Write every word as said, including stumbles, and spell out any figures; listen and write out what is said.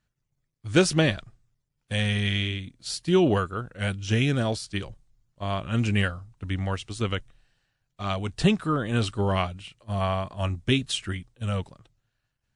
This man, a steel worker at J and L Steel, uh, engineer to be more specific, uh, would tinker in his garage uh, on Bate Street in Oakland.